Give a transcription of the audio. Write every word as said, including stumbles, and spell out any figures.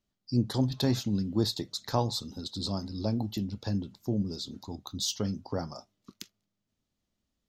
In computational linguistics, Carlson has designed a language-independent formalism called constraint grammar.